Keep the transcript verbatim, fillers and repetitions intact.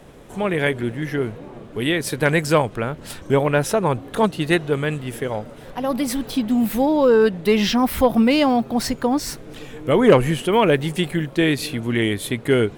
Les règles du jeu. Vous voyez, c'est un exemple, hein, mais on a ça dans une quantité de domaines différents. Alors des outils nouveaux, euh, des gens formés en conséquence ? Ben oui, alors justement, la difficulté, si vous voulez, c'est que